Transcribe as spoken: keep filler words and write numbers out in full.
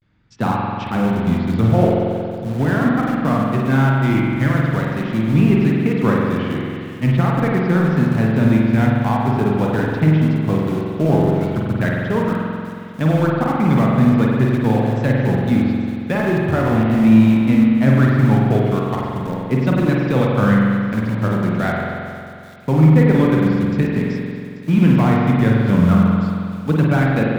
stop child abuse as a whole. Where I'm coming from is not a parent's rights issue. Me, it's a kid's rights issue. And Child Protective Services has done the exact opposite of what their intention is supposed to look for, which is to protect children. And when we're talking about things like physical and sexual abuse, that is prevalent in, the, in every single culture across the world. It's something that's still occurring, and it's incredibly tragic. But when you take a look at the statistics, even by C P S's own numbers, with the fact that